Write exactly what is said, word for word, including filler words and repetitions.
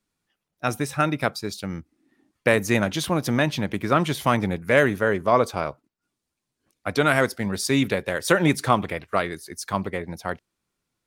as this handicap system beds in, I just wanted to mention it because I'm just finding it very, very volatile. I don't know how it's been received out there. Certainly it's complicated, right? It's it's complicated and it's hard.